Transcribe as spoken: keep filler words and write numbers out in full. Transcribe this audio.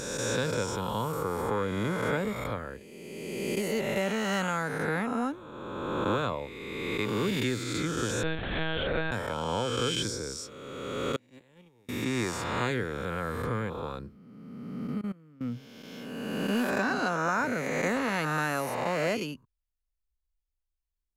Are you ready? Is it better than our current one? Well, we give two percent cash back on all purchases. He is higher than our current one. Hmm. That's a lot of airline miles already.